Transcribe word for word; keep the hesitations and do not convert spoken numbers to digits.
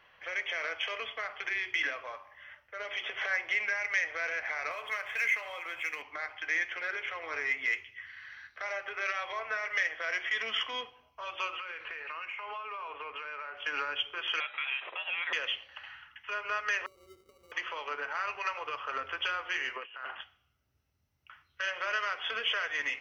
اداره کرج چالوس محدوده بیلقان ترافیک سنگین در محور هراز مسیر شمال به جنوب محدوده تونل شماره یک تردد روان در محور فیروزکوه آزادراه تهران شمال و آزادراه قزوین رشت به صورت گشت ضمن محور فاقد هر گونه مداخلات جوی می باشند. محور مسجد شریعتی